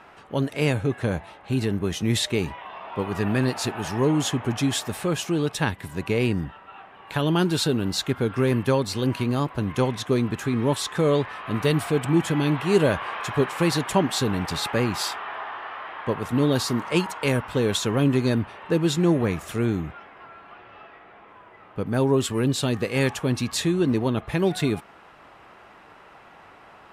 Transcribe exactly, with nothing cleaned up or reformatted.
on air hooker Hayden Wisniewski. But within minutes it was Rose who produced the first real attack of the game. Callum Anderson and skipper Graham Dodds linking up, and Dodds going between Ross Curl and Denford Mutamangira to put Fraser Thompson into space. But with no less than eight Ayr players surrounding him, there was no way through. But Melrose were inside the Ayr twenty-two and they won a penalty of